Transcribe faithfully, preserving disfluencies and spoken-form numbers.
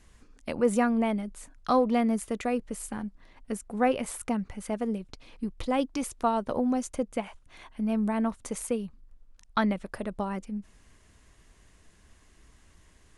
It was young Leonard's, old Leonard's the draper's son, as great a scamp as ever lived, who plagued his father almost to death and then ran off to sea. I never could abide him.